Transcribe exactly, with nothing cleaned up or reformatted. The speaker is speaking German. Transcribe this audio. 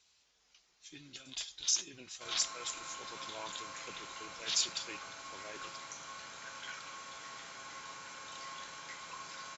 Finnland, das ebenfalls aufgefordert war, dem Protokoll beizutreten, verweigerte.